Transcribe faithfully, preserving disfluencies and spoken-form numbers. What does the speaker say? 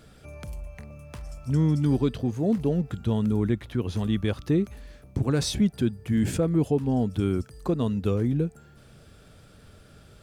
Nous nous retrouvons donc dans nos lectures en liberté pour la suite du fameux roman de Conan Doyle,